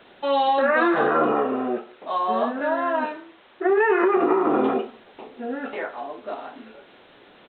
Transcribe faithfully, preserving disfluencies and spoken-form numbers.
Oh, gone. All gone. They're all gone.